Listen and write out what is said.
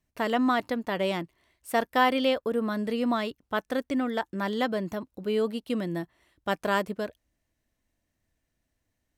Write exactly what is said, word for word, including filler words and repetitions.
സ്ഥലംമാറ്റം തടയാൻ സർക്കാരിലെ ഒരു മന്ത്രിയുമായി പത്രത്തിനുള്ള നല്ല ബന്ധം ഉപയോഗിക്കുമെന്ന് പത്രാധിപർ